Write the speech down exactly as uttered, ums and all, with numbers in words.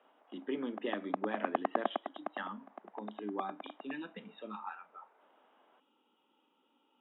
Il primo impiego in guerra dell'esercito egiziano fu contro i Wahhabiti nella penisola araba.